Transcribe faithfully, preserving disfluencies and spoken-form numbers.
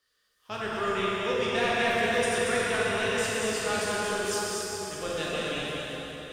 Hunter Brody will be back after this to break down the latest in those crossroads and what that might mean.